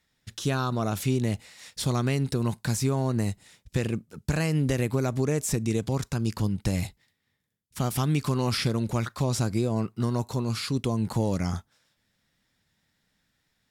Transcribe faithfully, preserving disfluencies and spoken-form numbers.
Cerchiamo alla fine solamente un'occasione per prendere quella purezza e dire portami con te, Fa, fammi conoscere un qualcosa che io non ho conosciuto ancora.